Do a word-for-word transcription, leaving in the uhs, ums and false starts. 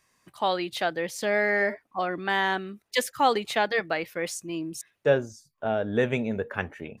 call each other sir or ma'am. Just call each other by first names. Does uh, living in the country